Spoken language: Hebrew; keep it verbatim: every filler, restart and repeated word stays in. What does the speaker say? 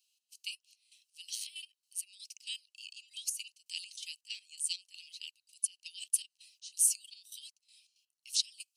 ולכן זה מאוד קל, אם לא עושים את התהליך שאתה יזמת למשל בקבוצת הוואטסאפ של סיור מוחות, אפשר ליפול